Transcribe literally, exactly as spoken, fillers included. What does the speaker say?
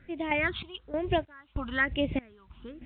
विधायक श्री ओम प्रकाश हुडला के सहयोग से